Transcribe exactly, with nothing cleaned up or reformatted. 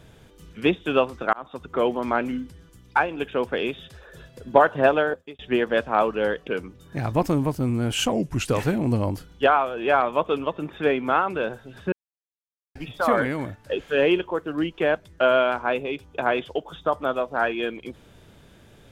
wisten dat het eraan zat te komen, maar nu eindelijk zover is. Bart Heller is weer wethouder. Ja, wat een, wat een soap is dat, hè, onderhand. Ja, ja wat, een, wat een twee maanden. Bizar. Jongen, jongen. Even een hele korte recap. Uh, hij, heeft, hij is opgestapt nadat hij een